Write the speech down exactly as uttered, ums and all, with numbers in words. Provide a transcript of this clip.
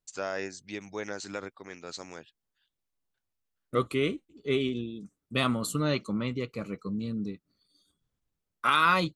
Esta es bien buena, se la recomiendo a Samuel. Ok, el- veamos, una de comedia que recomiende. Ay,